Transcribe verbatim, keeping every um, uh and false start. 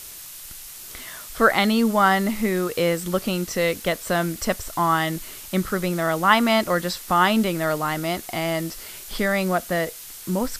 For anyone who is looking to get some tips on improving their alignment or just finding their alignment and hearing what the most